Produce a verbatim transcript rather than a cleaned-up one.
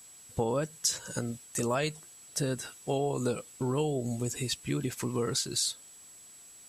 poet, and delighted all the Rome with his beautiful verses.